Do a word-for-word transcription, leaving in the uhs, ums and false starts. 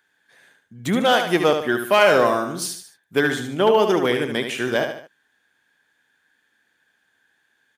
Do not give up your firearms. There's no other way to make sure that